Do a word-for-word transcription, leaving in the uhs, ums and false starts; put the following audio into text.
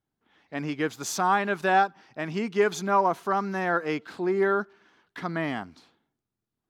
And he gives the sign of that, and he gives Noah from there a clear command.